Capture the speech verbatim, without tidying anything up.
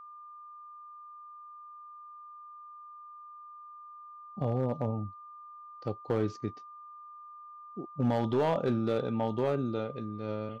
اه اه. طب كويس جدا. وموضوع ال- موضوع ال-